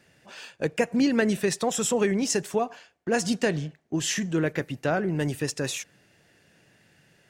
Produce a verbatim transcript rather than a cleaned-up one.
quatre mille manifestants se sont réunis cette fois place d'Italie, au sud de la capitale, une manifestation